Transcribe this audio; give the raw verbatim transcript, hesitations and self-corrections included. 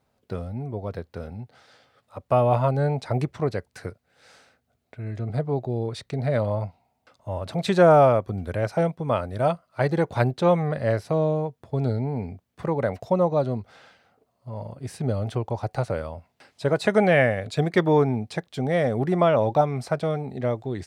든 뭐가 됐든 아빠와 하는 장기 프로젝트를 좀 해보고 싶긴 해요. 어, 청취자분들의 사연뿐만 아니라 아이들의 관점에서 보는 프로그램, 코너가 좀 어, 있으면 좋을 것 같아서요. 제가 최근에 재밌게 본 책 중에 우리말 어감 사전이라고 있,